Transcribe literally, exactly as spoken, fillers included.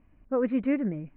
What would you do to me?